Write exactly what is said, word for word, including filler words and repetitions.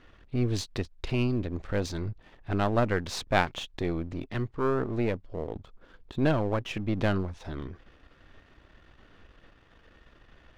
He was detained in prison, and a letter dispatched to the Emperor Leopold to know what should be done with him.